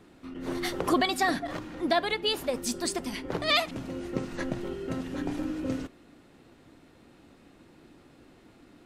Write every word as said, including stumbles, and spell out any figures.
小紅ちゃん、ダブルピースでじっとしてて。えっ